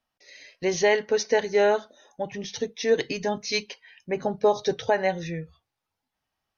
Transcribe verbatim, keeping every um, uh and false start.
Les ailes postérieures ont une structure identique mais comportent trois nervures.